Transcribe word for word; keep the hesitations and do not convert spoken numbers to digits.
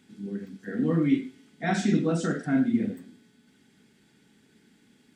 Lord in prayer. Lord, we ask you to bless our time together.